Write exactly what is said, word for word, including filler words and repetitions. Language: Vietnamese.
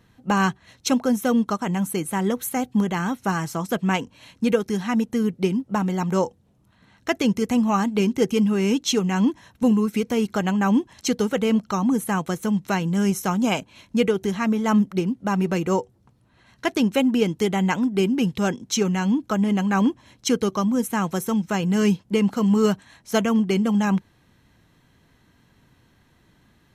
ba. Trong cơn dông có khả năng xảy ra lốc sét, mưa đá và gió giật mạnh, nhiệt độ từ hai mươi tư đến ba mươi lăm độ. Các tỉnh từ Thanh Hóa đến Thừa Thiên Huế chiều nắng, vùng núi phía Tây có nắng nóng, chiều tối và đêm có mưa rào và dông vài nơi, gió nhẹ, nhiệt độ từ hai mươi lăm đến ba mươi bảy độ. Các tỉnh ven biển từ Đà Nẵng đến Bình Thuận chiều nắng, có nơi nắng nóng, chiều tối có mưa rào và dông vài nơi, đêm không mưa, gió đông đến đông nam.